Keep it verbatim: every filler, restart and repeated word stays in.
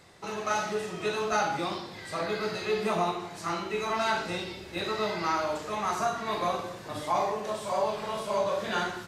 सूर्य देवताभ्य सर्वेभ्य देवेभ्य शांतिकरणार्थे एतत् अष्टमासात्मक सवृत सवस्त्र सदक्षिणा